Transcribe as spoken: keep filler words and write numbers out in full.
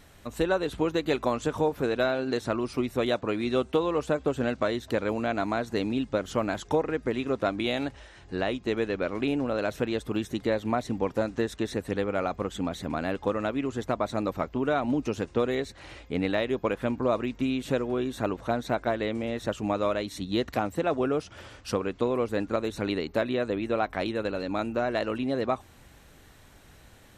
Cancela después de que el Consejo Federal de Salud suizo haya prohibido todos los actos en el país que reúnan a más de mil personas. Corre peligro también la I T B de Berlín, una de las ferias turísticas más importantes que se celebra la próxima semana. El coronavirus está pasando factura a muchos sectores. En el aéreo, por ejemplo, a British Airways, a Lufthansa, a K L M, se ha sumado ahora EasyJet. Cancela vuelos, sobre todo los de entrada y salida a Italia, debido a la caída de la demanda. La aerolínea de bajo